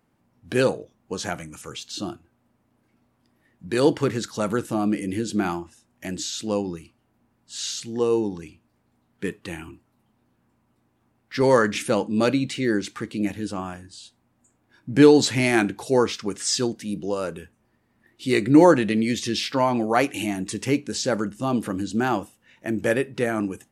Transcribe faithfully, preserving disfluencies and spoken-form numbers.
Bill was having the first son. Bill put his clever thumb in his mouth and slowly, slowly bit down. George felt muddy tears pricking at his eyes. Bill's hand coursed with silty blood. He ignored it and used his strong right hand to take the severed thumb from his mouth and bed it down with